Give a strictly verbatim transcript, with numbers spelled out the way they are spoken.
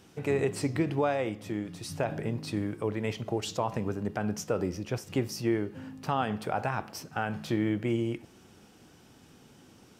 I think it's a good way to, to step into ordination course starting with independent studies. It just gives you time to adapt and to be